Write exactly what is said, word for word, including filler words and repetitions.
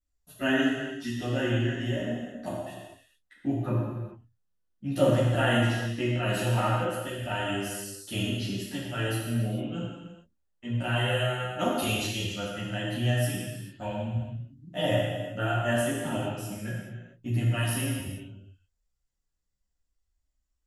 As praias de toda a ilha ali é top. O cam- Então, tem praias, tem praias geladas, tem praias quentes, tem praias com onda, tem praia. Não quente, quente, mas tem praia que é assim. Então, é, dá, é aceitável, assim, né? E tem praia sem onda.